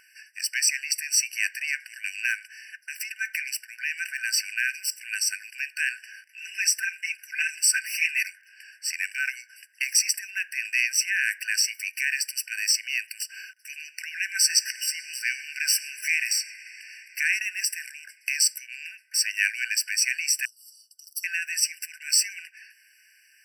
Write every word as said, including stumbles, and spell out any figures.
especialista en psiquiatría por la UNAM, afirma que los problemas relacionados con la salud mental no están vinculados al género. Sin embargo, existe una tendencia a clasificar estos padecimientos como problemas exclusivos de hombres o mujeres. Caer en este error es común, señaló el especialista. La desinformación